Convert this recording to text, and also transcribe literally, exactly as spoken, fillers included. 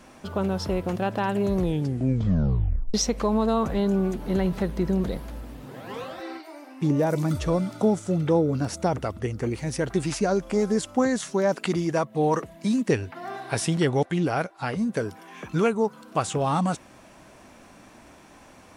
Cuando se contrata a alguien, en... irse cómodo en, en la incertidumbre. Pilar Manchón cofundó una startup de inteligencia artificial que después fue adquirida por Intel. Así llegó Pilar a Intel. Luego pasó a Amazon.